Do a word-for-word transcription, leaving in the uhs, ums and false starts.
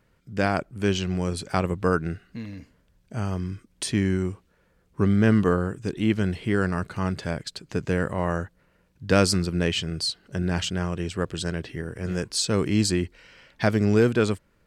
that vision was out of a burden mm. um, to remember that even here in our context, that there are dozens of nations and nationalities represented here, and that it's so easy, having lived as a